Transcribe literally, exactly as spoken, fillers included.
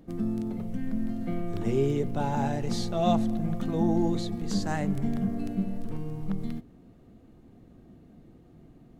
Lay your body soft and close beside me.